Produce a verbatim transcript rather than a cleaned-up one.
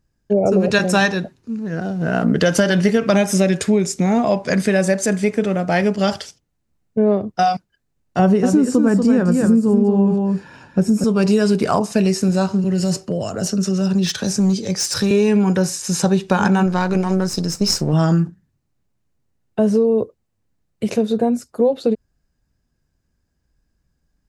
Ja, So mit der aber Zeit, ent- ja, ja, mit der Zeit entwickelt man halt so seine Tools, ne? Ob entweder selbst entwickelt oder beigebracht. ja. Ähm, aber wie ist Aber denn wie es ist so denn es bei so bei dir? Was dir? sind Was sind so, so, was sind so bei dir so die auffälligsten Sachen, wo du sagst, boah, das sind so Sachen, die stressen mich extrem und das, das habe ich bei anderen wahrgenommen, dass sie das nicht so haben. Also, ich glaube, so ganz grob, so